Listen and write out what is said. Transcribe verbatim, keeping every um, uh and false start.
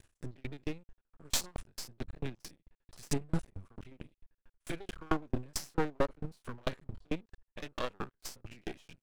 and baby gained her softness and dependency, to say nothing for beauty, fitted her with the necessary weapons for my complete and utter subjugation.